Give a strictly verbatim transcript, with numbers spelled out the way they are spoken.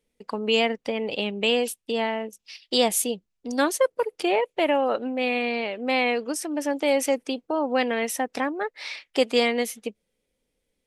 se convierten en bestias y así. No sé por qué, pero me, me gustan bastante ese tipo, bueno, esa trama que tienen ese tipo.